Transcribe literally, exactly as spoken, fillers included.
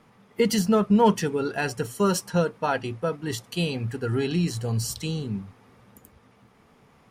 It is not notable as the first third-party published game to the released on Steam.